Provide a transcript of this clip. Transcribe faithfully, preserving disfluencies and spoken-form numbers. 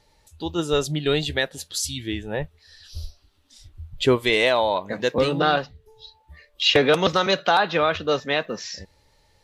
todas as milhões de metas possíveis, né? Deixa eu ver, é, ó. Ainda tem... na... Chegamos na metade, eu acho, das metas.